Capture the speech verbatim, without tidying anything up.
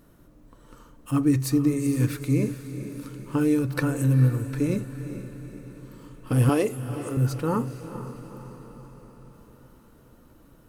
A, B, C, D, E, F, G, H, J, K, L, M, N, O, P. Hi, hi, alles klar.